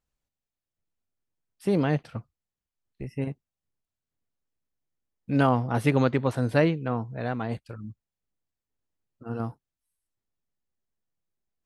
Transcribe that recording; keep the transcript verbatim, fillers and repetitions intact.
Sí, maestro. Sí, sí. No, así como tipo sensei, no, era maestro. No, no. No.